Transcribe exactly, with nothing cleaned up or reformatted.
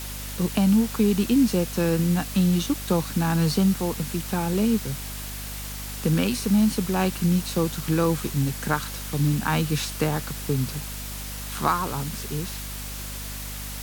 En hoe kun je die inzetten in je zoektocht naar een zinvol en vitaal leven? De meeste mensen blijken niet zo te geloven in de kracht van hun eigen sterke punten. Falend is